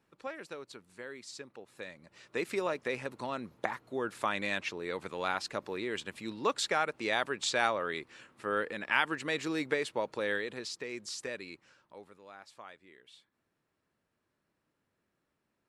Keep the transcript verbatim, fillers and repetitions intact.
The players, though, it's a very simple thing. They feel like they have gone backward financially over the last couple of years. And if you look, Scott, at the average salary for an average Major League Baseball player, it has stayed steady over the last five years.